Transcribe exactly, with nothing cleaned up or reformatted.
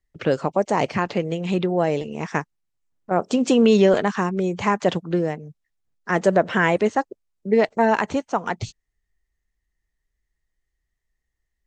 เผลอเขาก็จ่ายค่าเทรนนิ่งให้ด้วยอะไรอย่างเงี้ยค่ะก็จริงๆมีเยอะนะคะมีแทบจะทุกเดือนอาจจะแบบหายไปสักเดือนเอ่ออาทิตย์สองอาทิตย์